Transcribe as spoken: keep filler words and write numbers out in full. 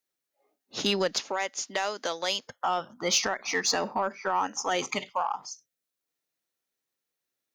He would spread snow the length of the structure so horse-drawn sleighs could cross.